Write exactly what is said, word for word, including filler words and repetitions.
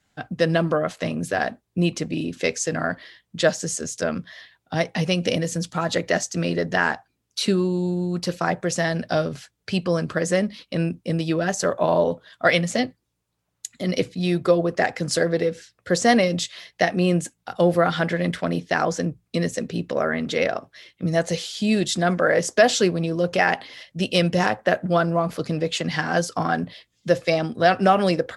the number of things that need to be fixed in our justice system. I, I think the Innocence Project estimated that two to five percent of people in prison in, in the U S are all are innocent. And if you go with that conservative percentage, that means over one hundred twenty thousand innocent people are in jail. I mean, that's a huge number, especially when you look at the impact that one wrongful conviction has on the family, not only the